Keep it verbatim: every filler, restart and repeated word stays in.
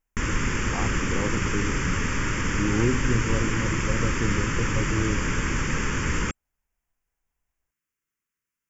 quatro graus, uma coisa assim. E hoje, agora de madrugada, a tendência é fazer